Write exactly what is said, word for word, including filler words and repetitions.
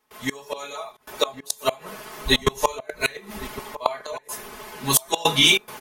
Eufaula comes from the Eufaula tribe, part of Muscogee